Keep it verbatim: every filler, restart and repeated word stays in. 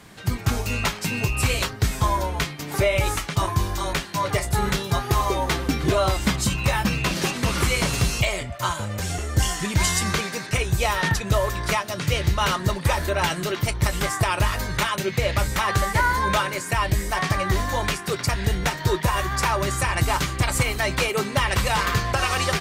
눈코를 막지 못해 어 face 어 어 어 destiny 어 어 love 시간을 막지 못해 엘 아 비 눈이 부신 붉은 태양 지금 너를 향한 내 맘 너무 간절한 너를 택한 내 사랑 하늘을 배반하지만 내 품 안에 사는 나 땅에 누워 미스도 찾는 나 또 다른 차원에 살아가 자라새 날개로 날아가 따라가리